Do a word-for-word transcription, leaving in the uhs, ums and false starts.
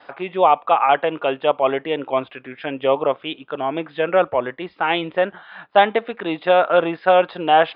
बाकी जो आपका art and culture, polity and constitution, geography, economics, general polity, science and scientific research, national